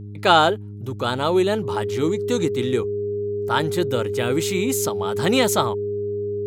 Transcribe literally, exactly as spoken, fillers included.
काल दुकानावयल्यान भाजयो विकत्यो घेतिल्ल्यो. तांच्या दर्ज्याविशीं समाधानी आसां हांव.